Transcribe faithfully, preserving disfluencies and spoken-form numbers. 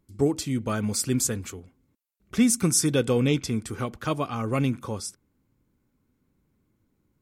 brought to you by Muslim Central. Please consider donating to help cover our running costs.